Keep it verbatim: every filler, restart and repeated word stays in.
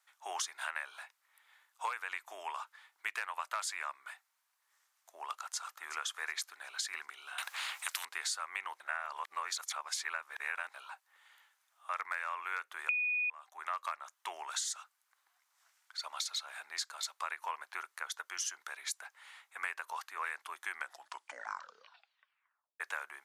Huusin hänelle. Hoi veli Kuula, miten ovat asiamme? Kuula katsahti ylös veristyneillä silmillään ja tuntiessaan minut näällot noisat saavat silän vedenrännällä. Armeija on lyöty ja kuin akanat tuulessa. Samassa sai hän niskaansa pari kolme tyrkkäystä pyssynperistä ja meitä kohti ojentui kymmenkunta tuulia. Etäydyin